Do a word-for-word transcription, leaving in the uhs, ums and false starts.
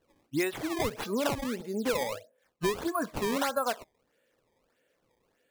예수님을 증언하는 일인데 예수님을 증언하다가